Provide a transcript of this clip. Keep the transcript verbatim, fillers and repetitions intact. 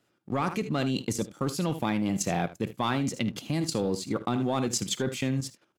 Rocket Money is a personal finance app that finds and cancels your unwanted subscriptions,